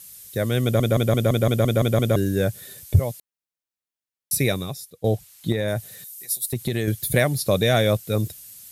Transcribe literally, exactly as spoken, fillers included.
Ja, men med, med, med, med, med, med, med, med, med, med, med, vi pratade senast och eh, det som sticker ut främst då, det är ju att den